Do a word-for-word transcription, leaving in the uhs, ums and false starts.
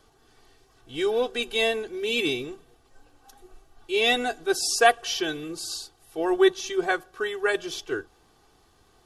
You will begin meeting in the sections for which you have pre-registered.